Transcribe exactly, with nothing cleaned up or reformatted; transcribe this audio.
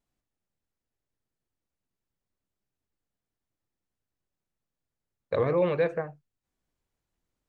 طب هل هو مدافع؟